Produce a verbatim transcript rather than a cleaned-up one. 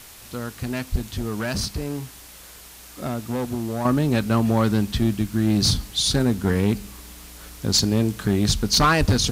are connected to arresting uh, global warming at no more than two degrees centigrade as an increase, but scientists are